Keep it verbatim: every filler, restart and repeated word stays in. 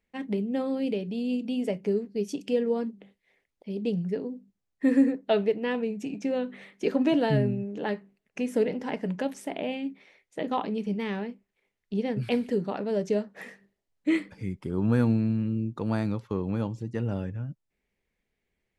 đến nơi để đi đi giải cứu cái chị kia luôn. Thấy đỉnh dữ. Ở Việt Nam mình chị chưa, chị không biết là Ừm. là cái số điện thoại khẩn cấp sẽ sẽ gọi như thế nào ấy. Ý là em thử gọi bao giờ chưa? Thì kiểu mấy ông công an ở phường mấy ông sẽ trả lời đó.